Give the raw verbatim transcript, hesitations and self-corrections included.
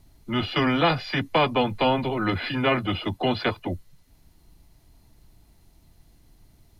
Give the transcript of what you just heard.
ne se lassez pas d'entendre le final de ce concerto.